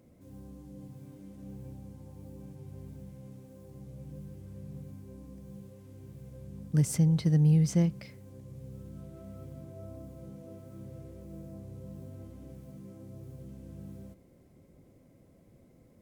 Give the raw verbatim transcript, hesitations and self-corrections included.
Listen to the music.